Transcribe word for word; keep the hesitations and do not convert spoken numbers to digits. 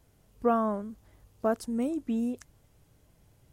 brown, but maybe